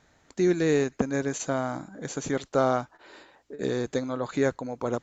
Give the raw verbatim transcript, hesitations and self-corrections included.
factible tener esa, esa cierta eh, tecnología como para